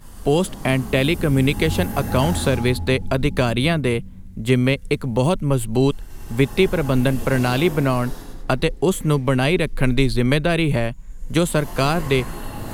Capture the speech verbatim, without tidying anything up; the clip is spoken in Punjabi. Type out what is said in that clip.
post and telecommunication account service ਦੇ ਅਧਿਕਾਰੀਆਂ ਦੇ ਜਿੰਮੇ ਇੱਕ ਬਹੁਤ ਮਜ਼ਬੂਤ ਵਿੱਤੀ ਪ੍ਰਬੰਧਨ ਪ੍ਰਣਾਲੀ ਬਣਾਉਣ ਅਤੇ ਉਸ ਨੂੰ ਬਣਾਈ ਰੱਖਣ ਦੀ ਜ਼ਿੰਮੇਦਾਰੀ ਹੈ, ਜੋ ਸਰਕਾਰ ਦੇ